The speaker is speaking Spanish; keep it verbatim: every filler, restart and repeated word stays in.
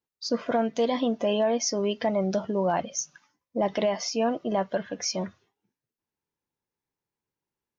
Sus fronteras interiores se ubican en dos lugares: la creación y la perfección.